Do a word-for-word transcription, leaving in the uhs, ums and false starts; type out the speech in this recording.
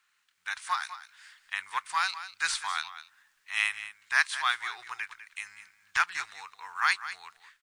that file. And what file? This file. And that's why we opened it in W mode or write mode,